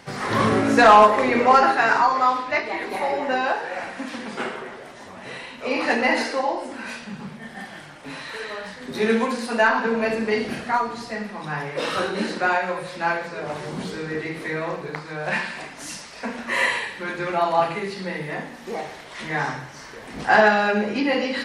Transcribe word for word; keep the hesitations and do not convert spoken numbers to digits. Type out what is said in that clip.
Zo, goedemorgen. Allemaal een plekje gevonden. Ingenesteld. Jullie moeten het vandaag doen met een beetje een koude stem van mij. Of een liesbui of snuiten of hoesten, weet ik veel. Dus uh, we doen allemaal een keertje mee, hè? Ja. Um, ieder die